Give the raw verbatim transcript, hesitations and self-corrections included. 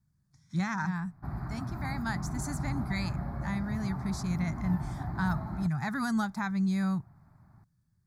Yeah. yeah. Thank you very much. This has been great. I really appreciate it. And, uh, you know, everyone loved having you.